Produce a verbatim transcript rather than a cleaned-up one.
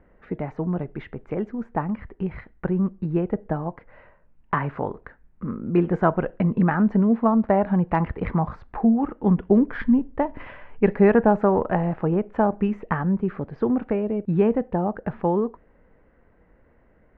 für diesen Sommer etwas Spezielles ausgedacht. Ich bringe jeden Tag eine Folge. Weil das aber ein immenser Aufwand wäre, habe ich gedacht, ich mache es pur und ungeschnitten. Ihr hört also äh, von jetzt an bis Ende der Sommerferien jeden Tag eine Folge.